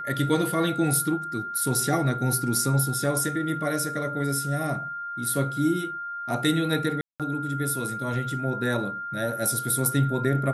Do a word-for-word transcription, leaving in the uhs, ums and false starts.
É que quando eu falo em construto social, né, construção social, sempre me parece aquela coisa assim, ah, isso aqui atende um determinado grupo de pessoas, então a gente modela, né? Essas pessoas têm poder para